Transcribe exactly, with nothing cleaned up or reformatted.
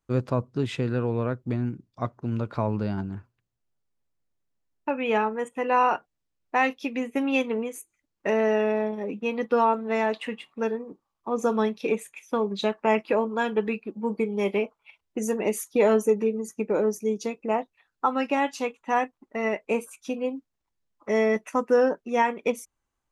ve tatlı şeyler olarak benim aklımda kaldı yani. Tabii ya, mesela belki bizim yenimiz e, yeni doğan veya çocukların o zamanki eskisi olacak. Belki onlar da bir, bu günleri bizim eski özlediğimiz gibi özleyecekler. Ama gerçekten e, eskinin e, tadı, yani